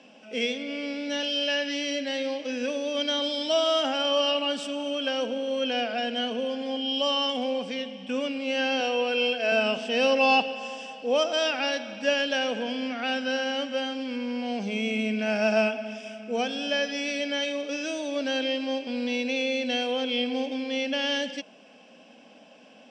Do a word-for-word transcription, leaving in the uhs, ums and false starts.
إن الذين يؤذون الله ورسوله لعنهم الله في الدنيا والآخرة وأعد لهم عذابا مهينا والذين يؤذون المؤمنين والمؤمنات